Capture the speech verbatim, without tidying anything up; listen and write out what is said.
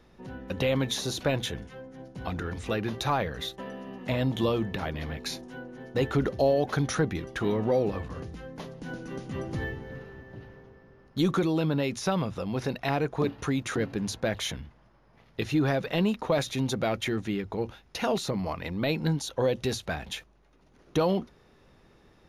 a damaged suspension, underinflated tires, and load dynamics. They could all contribute to a rollover. You could eliminate some of them with an adequate pre-trip inspection. If you have any questions about your vehicle, tell someone in maintenance or at dispatch. Don't